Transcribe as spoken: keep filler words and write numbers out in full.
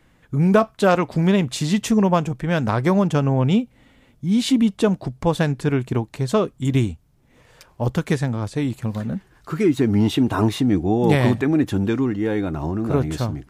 응답자를 국민의힘 지지층으로만 좁히면 나경원 전 의원이 이십이 점 구 퍼센트를 기록해서 일 위. 어떻게 생각하세요, 이 결과는? 그게 이제 민심 당심이고 네. 그것 때문에 전대로를 이야기가 나오는 그렇죠. 거 아니겠습니까?